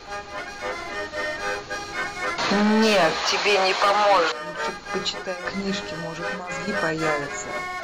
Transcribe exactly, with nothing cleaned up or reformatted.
Нет, тебе не поможет. Лучше почитай книжки, может мозги появятся.